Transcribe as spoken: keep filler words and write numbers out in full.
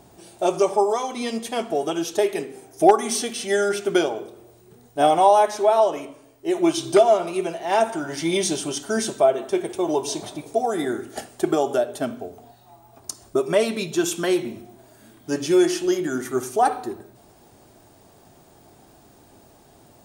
of the Herodian temple that has taken forty-six years to build. Now, in all actuality, it was done even after Jesus was crucified. It took a total of sixty-four years to build that temple. But maybe, just maybe, the Jewish leaders reflected